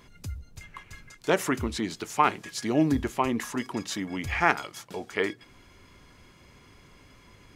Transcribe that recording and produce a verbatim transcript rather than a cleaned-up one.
That frequency is defined. It's the only defined frequency we have, okay?